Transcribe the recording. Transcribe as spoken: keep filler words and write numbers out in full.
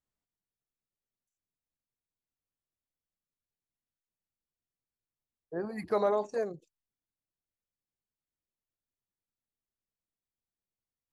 Eh oui, comme à l'ancienne.